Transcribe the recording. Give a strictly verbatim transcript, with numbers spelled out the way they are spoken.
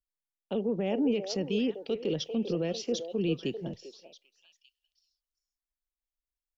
El govern hi accedí tot i les controvèrsies polítiques.